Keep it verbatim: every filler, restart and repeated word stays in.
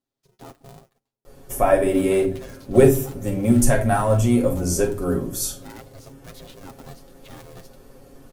five eighty-eight with the new technology of the zip grooves.